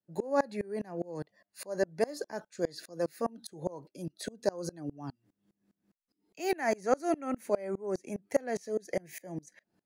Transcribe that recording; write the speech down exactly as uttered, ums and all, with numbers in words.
Gowa Durin Award for the Best Actress for the film To Hug in two thousand one. Enah is also known for her roles in telesoaps and films.